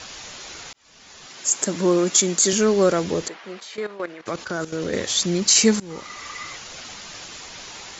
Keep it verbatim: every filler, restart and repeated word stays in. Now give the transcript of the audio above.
С тобой очень тяжело работать, ничего не показываешь, ничего.